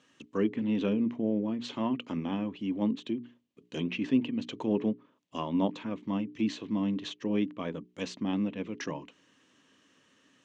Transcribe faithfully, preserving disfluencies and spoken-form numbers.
He's broken his own poor wife's heart, and now he wants to. But don't you think it, Mister Caudle, I'll not have my peace of mind destroyed by the best man that ever trod."